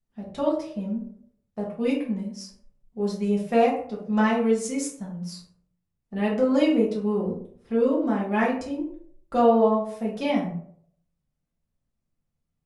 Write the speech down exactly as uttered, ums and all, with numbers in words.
I told him that weakness was the effect of my resistance, and I believed it would, through my writing, go off again.